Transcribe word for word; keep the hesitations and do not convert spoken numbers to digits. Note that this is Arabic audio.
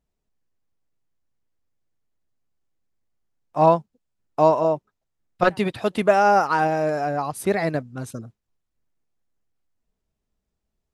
اه اه اه. فانت بتحطي بقى ع- عصير عنب مثلا.